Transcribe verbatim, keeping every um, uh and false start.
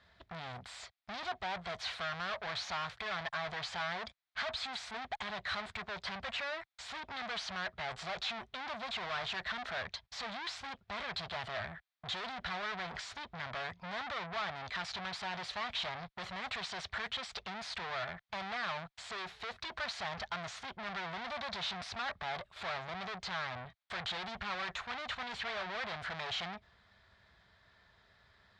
Ants. Need a bed that's firmer or softer on either side? Helps you sleep at a comfortable temperature? Sleep Number smart beds let you individualize your comfort, so you sleep better together. J D Power ranks Sleep Number number one in customer satisfaction with mattresses purchased in-store. And now, save fifty percent on the Sleep Number limited edition smart bed for a limited time. For J D Power twenty twenty-three award information,